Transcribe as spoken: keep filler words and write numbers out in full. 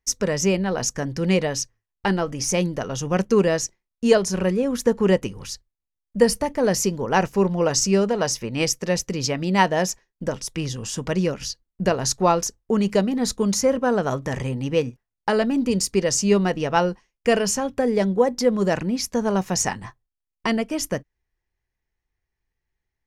És present a les cantoneres, en el disseny de les obertures i els relleus decoratius. Destaca la singular formulació de les finestres trigeminades dels pisos superiors, de les quals únicament es conserva la del darrer nivell, element d'inspiració medieval que ressalta el llenguatge modernista de la façana. En aquesta